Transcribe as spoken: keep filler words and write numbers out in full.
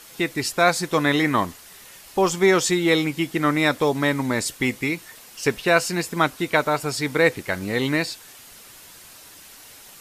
και τη στάση των Ελλήνων. Πώς βίωσε η ελληνική κοινωνία το μένουμε σπίτι, σε ποια συναισθηματική κατάσταση βρέθηκαν οι Έλληνες,